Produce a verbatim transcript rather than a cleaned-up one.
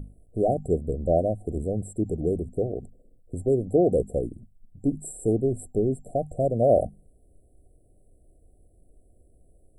He ought to have been bought off with his own stupid weight of gold. His weight of gold, I tell you. Boots, saber, spurs, cocked hat, and all.